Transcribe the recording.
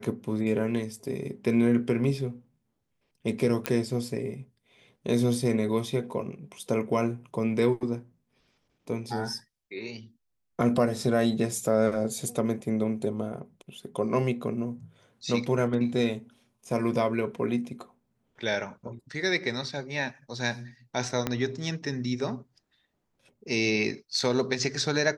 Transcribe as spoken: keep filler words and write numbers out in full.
que pudieran este, tener el permiso. Y creo que eso se, eso se negocia con, pues tal cual, con deuda. Ah, Entonces, ok. al parecer ahí ya está, se está metiendo un tema pues, económico, ¿no? No Sí, puramente saludable o político. claro. Fíjate que no sabía, o sea, hasta donde yo tenía entendido, eh, solo pensé que solo era